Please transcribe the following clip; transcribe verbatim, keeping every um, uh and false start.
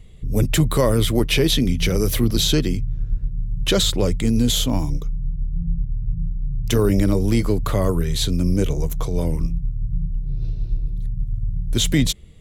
when two cars were chasing each other through the city, just like in this song. During an illegal car race in the middle of Cologne. The speed